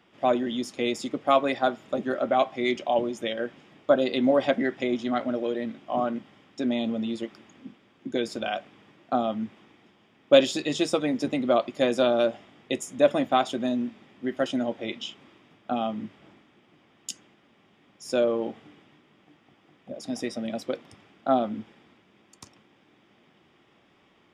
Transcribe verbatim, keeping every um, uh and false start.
probably your use case. You could probably have like your about page always there, but a, a more heavier page you might want to load in on demand when the user goes to that. Um, but it's, it's just something to think about because uh, it's definitely faster than refreshing the whole page. Um, so yeah, I was going to say something else, but um,